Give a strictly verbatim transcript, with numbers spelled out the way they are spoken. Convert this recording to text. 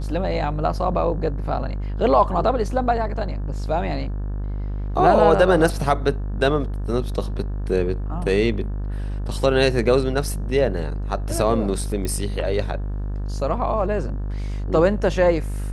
مسلمه ايه يا عم؟ لا صعبه قوي بجد فعلا يعني، غير لو اقنعتها بالاسلام بقى دي حاجه ثانيه، بس فاهم يعني. اه هو دايما الناس بتحب، دايما الناس بتخ... بت... بت... اه ايه بت... تختار ان هي تتجوز من نفس الديانه يعني، حتى سواء ايوه مسلم مسيحي اي حد. الصراحه اه لازم. طب انت شايف